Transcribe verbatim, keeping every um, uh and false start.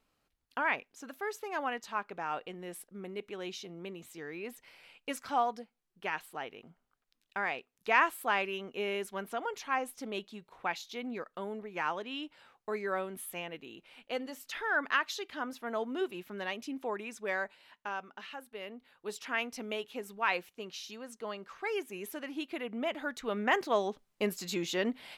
All right, so the first thing I want to talk about in this manipulation mini-series is called gaslighting. All right, gaslighting is when someone tries to make you question your own reality or your own sanity. And this term actually comes from an old movie from the nineteen forties where um, a husband was trying to make his wife think she was going crazy so that he could admit her to a mental institution